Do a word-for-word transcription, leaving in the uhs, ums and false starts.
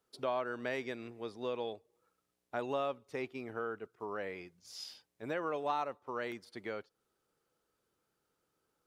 daughter, Megan, was little, I loved taking her to parades. And there were a lot of parades to go to.